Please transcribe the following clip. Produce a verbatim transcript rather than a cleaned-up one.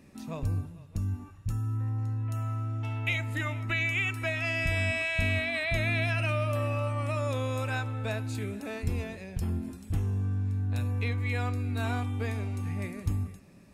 told. If you've been bad, oh, I bet you have. And if you're not been